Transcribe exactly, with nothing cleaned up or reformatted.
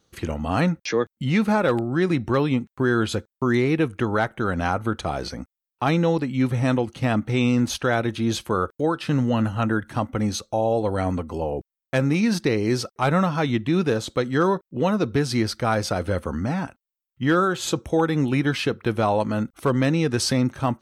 if you don't mind. Sure. You've had a really brilliant career as a creative director in advertising. I know that you've handled campaign strategies for Fortune one hundred companies all around the globe. And these days, I don't know how you do this, but you're one of the busiest guys I've ever met. You're supporting leadership development for many of the same companies